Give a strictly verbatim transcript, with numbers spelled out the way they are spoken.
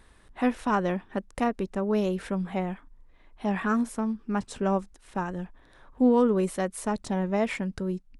Her father had kept it away from her, her handsome, much-loved father, who always had such an aversion to it